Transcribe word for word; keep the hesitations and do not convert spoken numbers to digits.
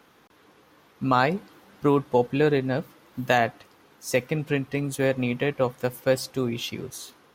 "My" proved popular enough that second printings were needed of the first two issues.